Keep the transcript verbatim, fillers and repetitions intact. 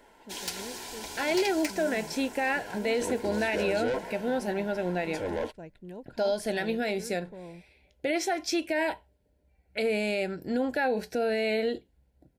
A él le gusta una chica del secundario, que fuimos al mismo secundario, todos en la misma división. Pero esa chica eh, nunca gustó de él